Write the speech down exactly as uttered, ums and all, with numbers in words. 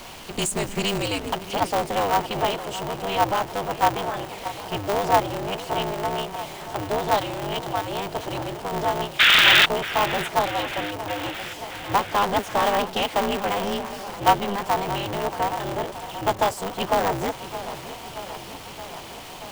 इसमें फ्री मिलेगी। अच्छा सोच रहे होगा कि भाई खुशबू तो यह बात तो बता दे मानी कि दो हज़ार यूनिट फ्री मिलेंगी। अब दो हज़ार यूनिट मानी है तो फ्री बिल कौन जाएगी, कोई कागज कार्रवाई करनी पड़ेगी। बा कागज कार्रवाई क्या करनी पड़ेगी, बाकी मैं ताने वीडियो का अंदर बता सूची को